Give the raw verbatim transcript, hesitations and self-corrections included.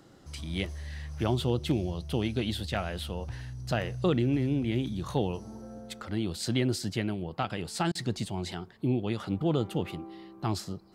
体验。比方说，就我作为一个艺术家来说，在二零零年以后，可能有十年的时间呢，我大概有三十个集装箱，因为我有很多的作品，当时